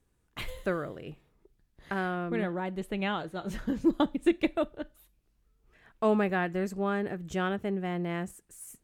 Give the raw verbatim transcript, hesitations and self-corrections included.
thoroughly. Um, We're going to ride this thing out as long, as long as it goes. Oh my God. There's one of Jonathan Van Ness